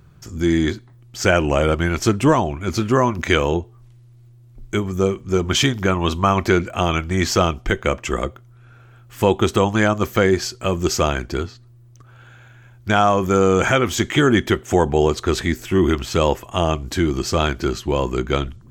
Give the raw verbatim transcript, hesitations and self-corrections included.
the satellite. I mean, it's a drone. It's a drone kill. It, the, the machine gun was mounted on a Nissan pickup truck, focused only on the face of the scientist. Now, the head of security took four bullets because he threw himself onto the scientist while the gun